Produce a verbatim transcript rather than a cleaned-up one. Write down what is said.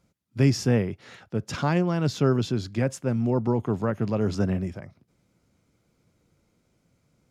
They say the Thailand of Services gets them more broker of record letters than anything.